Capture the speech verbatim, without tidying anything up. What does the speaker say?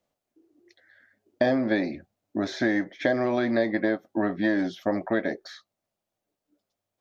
"Envy" received generally negative reviews from critics.